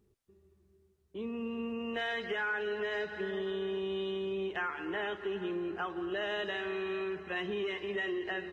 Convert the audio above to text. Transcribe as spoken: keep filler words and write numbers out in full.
إنا جعلنا في أعناقهم أغلالا فهي إلى الأذقان